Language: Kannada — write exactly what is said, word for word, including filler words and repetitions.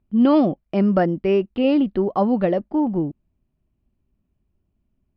ನೋ ಎಂಬಂತೆ ಕೇಳಿತು ಅವುಗಳ ಕೂಗು.